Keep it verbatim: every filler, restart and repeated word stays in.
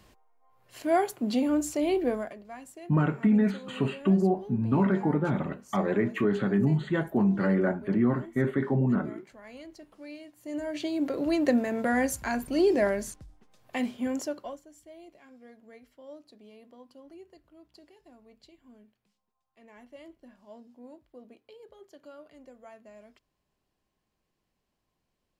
Martínez sostuvo no recordar haber hecho esa denuncia contra el anterior jefe comunal. And Hyun-suk also said, "I'm very grateful to be able to lead the group together with Ji-hoon. And I think the whole group will be able to go in the right direction."